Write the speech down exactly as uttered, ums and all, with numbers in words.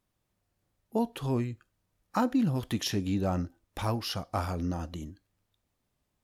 Otroj, abil hortik segidan, pauscha ahal nadin.